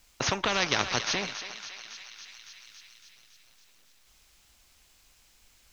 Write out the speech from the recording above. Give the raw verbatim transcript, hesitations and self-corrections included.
손가락이 아팠지?